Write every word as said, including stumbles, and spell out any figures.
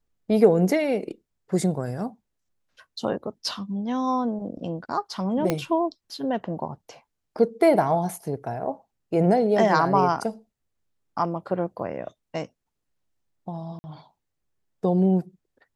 이게 언제 보신 거예요? 저 이거 작년인가? 작년 네. 초쯤에 본 것 같아요. 그때 나왔을까요? 옛날 네, 이야기는 아마, 아니겠죠? 아마 그럴 거예요. 네. 아, 너무